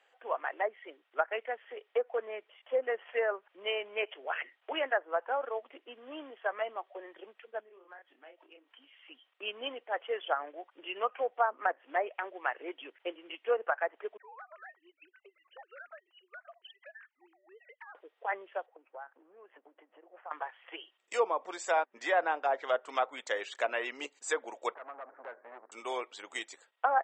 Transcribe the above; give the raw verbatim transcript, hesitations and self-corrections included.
wamalicense vakaita seEconet, Telecel neNet one. Uye ndazovataurirawo kuti inini Samai Makone ndiri mutungamiri wemadzimai kuM D C. Inini pache zvangu ndinotopa madzimai angu maredhiyo and nditori pakati pekuti kukwanisa kunzwa news kuti dziri kufamba sei. Iyo mapurisa ndiye ananga achivatuma kuita izvi kana imi segurukota manga musingazivi kuti ndo zviri kuitika? Ah,